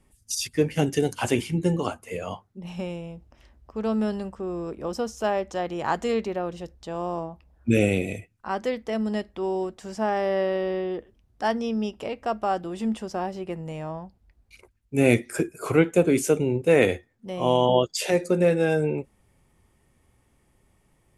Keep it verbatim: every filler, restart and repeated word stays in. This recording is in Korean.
지금 현재는 가장 힘든 것 같아요. 네. 그러면은 그 여섯 살짜리 아들이라고 그러셨죠? 네. 아들 때문에 또 두 살 따님이 깰까 봐 노심초사 하시겠네요. 네, 그, 그럴 때도 있었는데, 네. 어, 최근에는